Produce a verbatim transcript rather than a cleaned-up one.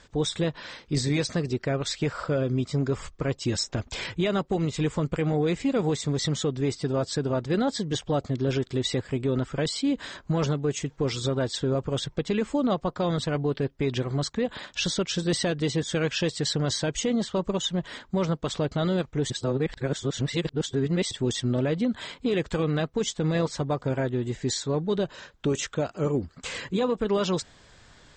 после известных декабрьских митингов протеста. Я напомню, телефон прямого эфира восемь восемьсот двести двадцать два двенадцать, бесплатный для жителей всех регионов России. Можно будет чуть позже задать свои вопросы по телефону, а пока у нас работает пейджер в Москве шестьсот шестьдесят десять сорок шесть, смс-сообщение с вопросами можно послать на номер плюс восемь ноль один и электронная почта mail собака радио дефис свобода точка ру. Я бы предложил